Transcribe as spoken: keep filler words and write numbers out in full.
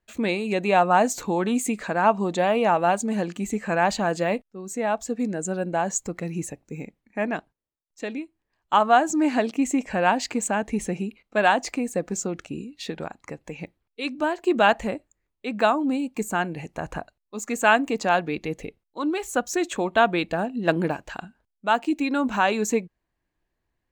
में यदि आवाज़ थोड़ी सी ख़राब हो जाए या आवाज़ में हल्की सी खराश आ जाए तो उसे आप सभी नज़रअंदाज तो कर ही सकते हैं, है ना। चलिए आवाज़ में हल्की सी खराश के साथ ही सही पर आज के इस एपिसोड की शुरुआत करते हैं। एक बार की बात है, एक गांव में एक किसान रहता था। उस किसान के चार बेटे थे। उनमें सबसे छोटा बेटा लंगड़ा था। बाकी तीनों भाई उसे